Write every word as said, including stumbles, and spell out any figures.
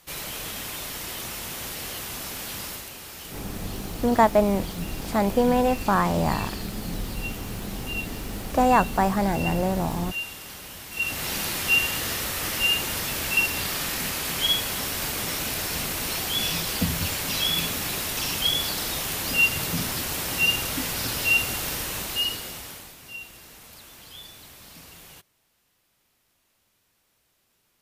มันกลายเป็นฉันที่ไม่ได้ไฟอ่ะแกอยากไปขนาดนั้นเลยเหรอ